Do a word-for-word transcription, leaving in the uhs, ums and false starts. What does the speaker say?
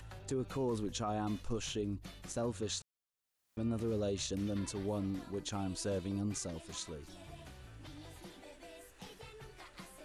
to a cause which I am pushing selfishly, another relation than to one which I am serving unselfishly.